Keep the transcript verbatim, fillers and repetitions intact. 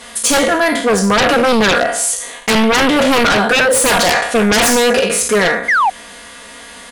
Temperament was markedly nervous, and rendered him a good subject for mesmeric experiment.